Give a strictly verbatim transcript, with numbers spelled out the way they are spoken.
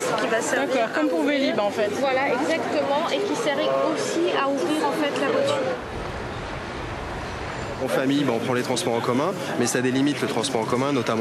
Qui va servir. D'accord, comme pour Vélib en fait. Voilà, exactement, et qui sert aussi à ouvrir en fait la voiture. En famille, ben, on prend les transports en commun, mais ça délimite le transport en commun, notamment